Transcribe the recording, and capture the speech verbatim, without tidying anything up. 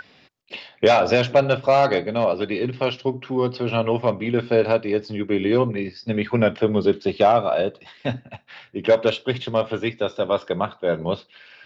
Ja, sehr spannende Frage. Genau, also die Infrastruktur zwischen Hannover und Bielefeld hatte jetzt ein Jubiläum, die ist nämlich hundertfünfundsiebzig Jahre alt. Ich glaube, das spricht schon mal für sich, dass da was gemacht werden muss.